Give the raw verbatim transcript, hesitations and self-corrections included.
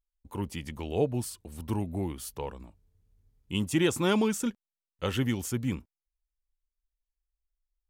крутить глобус в другую сторону. «Интересная мысль», — оживился Бин.